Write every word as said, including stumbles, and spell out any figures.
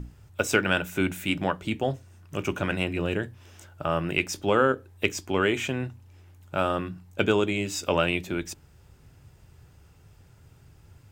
a certain amount of food feed more people, which will come in handy later. Um, the explorer exploration um, abilities allow you to explore